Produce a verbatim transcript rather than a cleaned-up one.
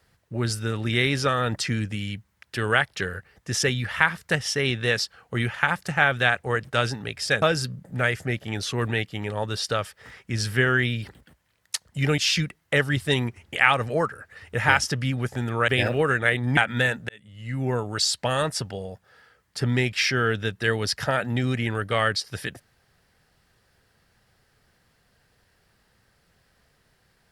was the liaison to the director to say, you have to say this, or you have to have that, or it doesn't make sense. Because knife making and sword making and all this stuff is very, you don't shoot everything out of order. It has yeah. to be within the right vein of order. And I knew that meant that you were responsible to make sure that there was continuity in regards to the fit.